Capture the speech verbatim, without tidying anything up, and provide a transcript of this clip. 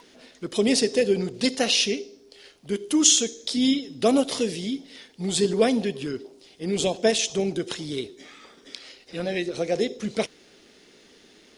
Le premier, c'était de nous détacher de tout ce qui, dans notre vie, nous éloigne de Dieu et nous empêche donc de prier. Et on avait regardé plus particulièrement